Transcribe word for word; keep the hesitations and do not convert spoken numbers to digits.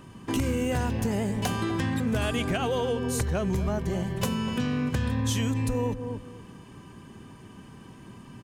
出会って何かを掴むまでずっと